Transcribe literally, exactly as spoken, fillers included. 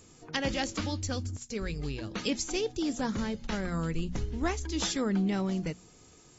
an adjustable tilt steering wheel. If safety is a high priority, rest assured knowing that